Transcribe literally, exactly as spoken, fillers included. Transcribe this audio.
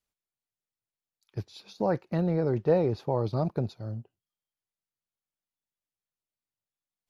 It's just like any other day as far as I'm concerned.